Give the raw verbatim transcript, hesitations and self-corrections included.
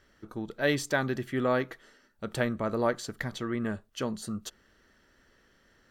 called A standard if you like, obtained by the likes of Katarina Johnson.